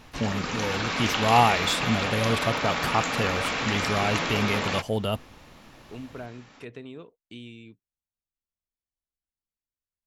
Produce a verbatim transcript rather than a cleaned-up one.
point where with these ryes, you know, they always talk about cocktails, these ryes being able to hold up. Un prank que he tenido y